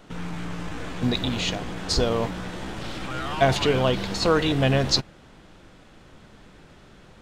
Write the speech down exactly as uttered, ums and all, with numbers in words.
in the eShop. So after like thirty minutes